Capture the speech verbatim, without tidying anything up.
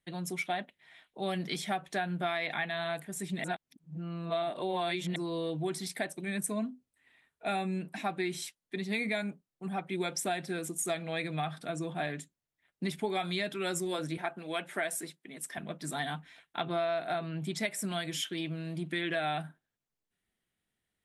und so schreibt. Und ich habe dann bei einer christlichen Wohltätigkeitsorganisation ähm, habe ich bin ich hingegangen und habe die Webseite sozusagen neu gemacht, also halt nicht programmiert oder so, also die hatten WordPress, ich bin jetzt kein Webdesigner, aber ähm, die Texte neu geschrieben, die Bilder